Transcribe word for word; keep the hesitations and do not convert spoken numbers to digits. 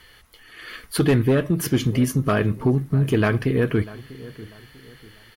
Zu den Werten zwischen diesen beiden Punkten gelangte er durch